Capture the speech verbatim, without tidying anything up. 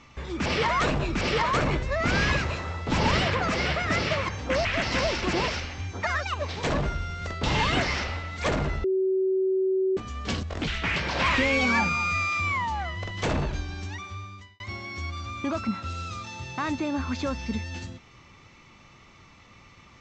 動くな。安全は保証する。